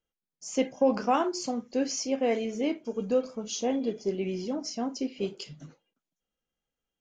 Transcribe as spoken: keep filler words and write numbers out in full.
Ces programmes sont aussi réalisés pour d'autres chaînes de télévision scientifique.